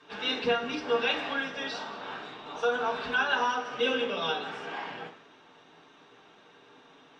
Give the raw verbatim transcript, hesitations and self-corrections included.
In dem Kern nicht nur rechtspolitisch, sondern auch knallhart neoliberal ist.